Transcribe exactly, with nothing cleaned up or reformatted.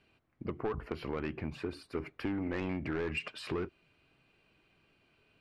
The port facility consists of two main dredged slips.